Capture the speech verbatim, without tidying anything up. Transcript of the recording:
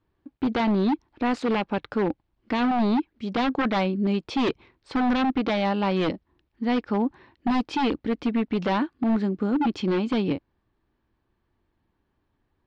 पिडानि राजउलाफादखौ गावनि बिदा गदाय नैथि संग्राम पिडाया लायो, जायखौ नैथि पृथ्वी पिडा मुंजोंबो मिथिनाय जायो।